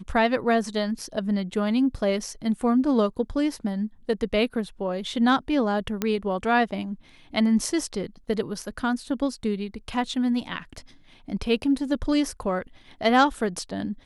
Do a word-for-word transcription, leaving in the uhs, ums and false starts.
A private residents of an adjoining place informed the local policeman that the baker's boy should not be allowed to read while driving, and insisted that it was the constable's duty to catch him in the act and take him to the police court at Alfredston